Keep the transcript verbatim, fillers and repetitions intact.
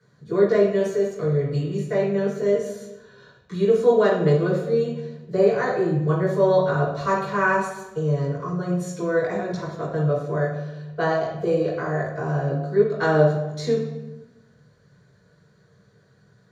your diagnosis or your baby's diagnosis. Beautiful One Midwifery, they are a wonderful uh, podcast and online store. I haven't talked about them before, but they are a group of two